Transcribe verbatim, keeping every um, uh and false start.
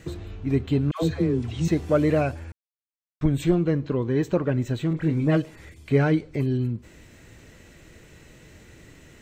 y de que no se dice cuál era la función dentro de esta organización criminal que hay en